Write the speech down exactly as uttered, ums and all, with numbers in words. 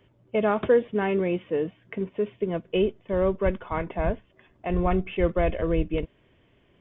It offers nine races, consisting of eight thoroughbred contests and one purebred Arabian.